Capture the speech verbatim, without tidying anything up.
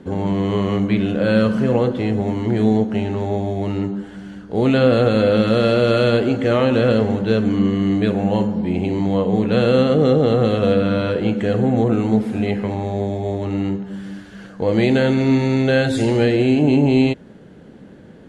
هم بالآخرة هم يوقنون أولئك على هدى من ربهم وأولئك هم المفلحون. ومن الناس من